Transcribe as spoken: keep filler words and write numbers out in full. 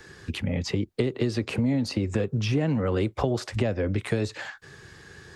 community. It is a community that generally pulls together because